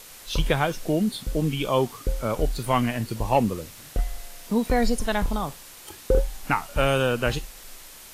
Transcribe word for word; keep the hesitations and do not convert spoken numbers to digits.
ziekenhuis komt om die ook uh, op te vangen en te behandelen. Hoe ver zitten we daarvan af? Nou, uh, daar zit